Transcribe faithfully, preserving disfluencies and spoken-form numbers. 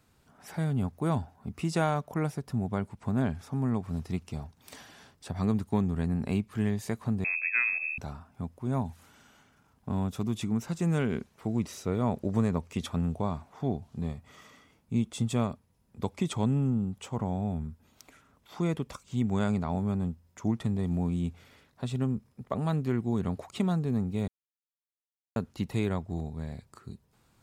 사연이었고요. 피자 콜라 세트 모바일 쿠폰을 선물로 보내드릴게요. 자, 방금 듣고 온 노래는 에이프릴 세컨드 였고요. 어, 저도 지금 사진을 보고 있어요. 오븐에 넣기 전과 후. 네, 이 진짜 넣기 전처럼 후에도 딱 이 모양이 나오면은 좋을 텐데, 뭐 이 사실은 빵 만들고 이런 쿠키 만드는 게 디테일하고 왜 그